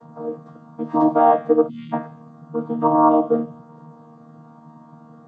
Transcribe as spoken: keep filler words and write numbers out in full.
We go back to the with the door open.